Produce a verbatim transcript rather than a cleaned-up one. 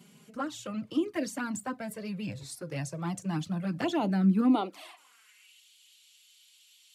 Plašs un interesants, tāpēc arī viesus studijā esam aicinājuši no ļoti dažādām jomām.